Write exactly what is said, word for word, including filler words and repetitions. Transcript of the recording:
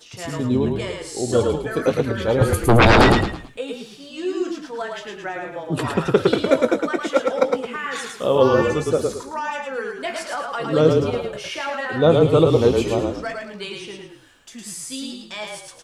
channel again, a huge collection of Dragon Ball. The collection only has five subscribers. Next up, I'd like to give a shout out to a recommendation to C S